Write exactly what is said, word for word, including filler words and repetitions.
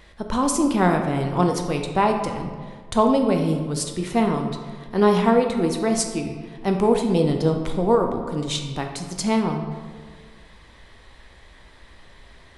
A passing caravan on its way to Baghdad told me where he was to be found, and I hurried to his rescue and brought him in a deplorable condition back to the town.